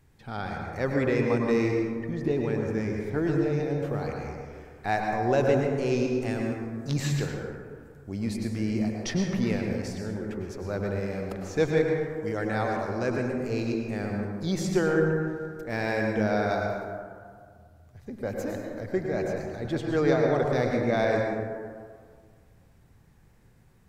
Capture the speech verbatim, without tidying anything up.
Time every day, Monday, Tuesday, Wednesday, Thursday, and Friday at eleven A M Eastern. We used to be at two P M Eastern, which was eleven A M Pacific. We are now at eleven A M Eastern, and uh, I think that's it. I think that's it. I just really, I want to thank you guys.